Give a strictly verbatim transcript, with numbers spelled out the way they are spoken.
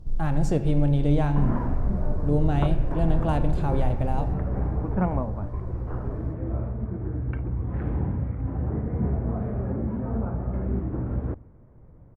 อ่านหนังสือพิมพ์วันนี้หรือยังรู้ไหมเรื่องนั้นกลายเป็นข่าวใหญ่ไปแล้วกูทั้งเมาป่ะ